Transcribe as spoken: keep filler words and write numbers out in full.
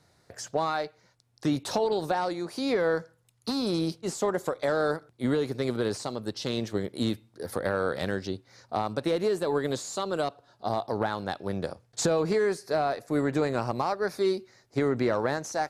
x, y. The total value here, E, is sort of for error. You really can think of it as sum of the change, we're E for error, energy. Um, but the idea is that we're going to sum it up uh, around that window. So here's, uh, if we were doing a homography, here would be our Randstad